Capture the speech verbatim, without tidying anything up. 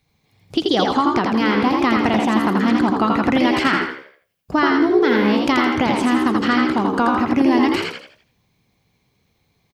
ที่เกี่ยวข้องกับงานด้านการประชาสัมพันธ์ของกองทัพเรือค่ะความมุ่งหมายการประชาสัมพันธ์ของกองทัพเรือนะคะ